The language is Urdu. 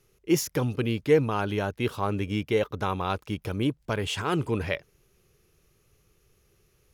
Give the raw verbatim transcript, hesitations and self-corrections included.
اس کمپنی کے مالیاتی خواندگی کے اقدامات کی کمی پریشان کن ہے۔